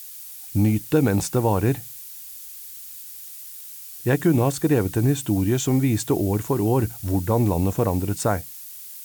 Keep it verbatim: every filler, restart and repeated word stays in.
Nyt det mens det varer. Jeg kunne ha skrevet en historie som viste år for år hvordan landet forandret seg.